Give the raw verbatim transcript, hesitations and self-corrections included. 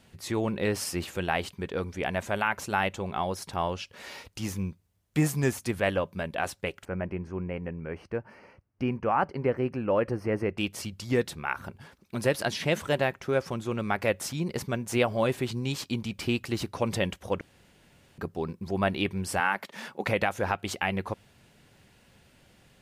ist, sich vielleicht mit irgendwie einer Verlagsleitung austauscht, diesen Business Development Aspekt, wenn man den so nennen möchte, den dort in der Regel Leute sehr, sehr dezidiert machen. Und selbst als Chefredakteur von so einem Magazin ist man sehr häufig nicht in die tägliche Content-Produktion gebunden, wo man eben sagt, okay, dafür habe ich eine